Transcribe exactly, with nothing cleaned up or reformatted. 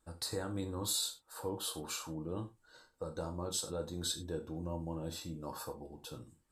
Terminus Volkshochschule war damals allerdings in der Donaumonarchie noch verboten.